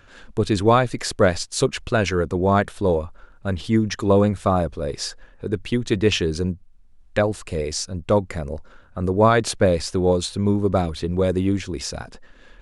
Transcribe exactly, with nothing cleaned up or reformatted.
but his wife expressed such pleasure at the white floor and huge glowing fireplace, at the pewter dishes and delf case and dog kennel, and the wide space there was to move about in where they usually sat,